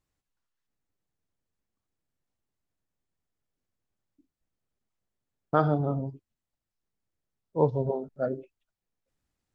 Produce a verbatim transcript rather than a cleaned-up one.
हाँ हाँ हाँ हाँ। ओहो हो भाई।